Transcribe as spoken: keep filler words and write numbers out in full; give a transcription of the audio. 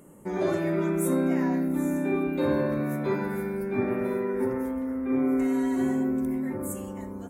And curtsy and look